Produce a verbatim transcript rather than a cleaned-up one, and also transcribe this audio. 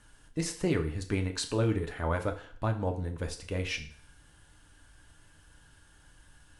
This theory has been exploded, however, by modern investigation.